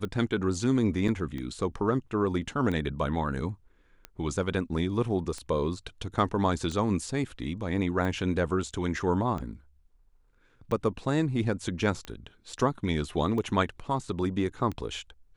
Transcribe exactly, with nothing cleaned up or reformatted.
attempted resuming the interview so peremptorily terminated by Marnu, who was evidently little disposed to compromise his own safety by any rash endeavours to ensure mine. But the plan he had suggested struck me as one which might possibly be accomplished,